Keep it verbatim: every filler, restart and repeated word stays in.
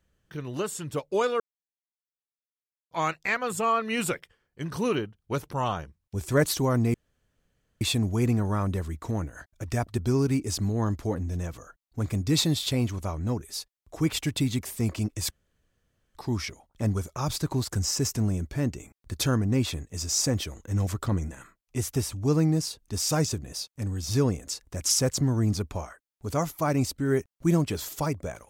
You can listen to Oilers on Amazon Music, included with Prime. With threats to our nation waiting around every corner, adaptability is more important than ever. When conditions change without notice, quick strategic thinking is crucial. And with obstacles consistently impending, determination is essential in overcoming them. It's this willingness, decisiveness, and resilience that sets Marines apart. With our fighting spirit, we don't just fight battles.